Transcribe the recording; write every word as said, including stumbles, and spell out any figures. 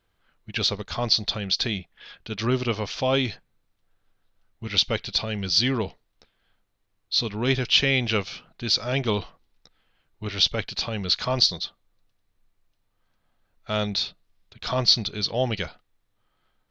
we just have a constant times t. The derivative of phi with respect to time is zero. So the rate of change of this angle with respect to time is constant. And the constant is omega.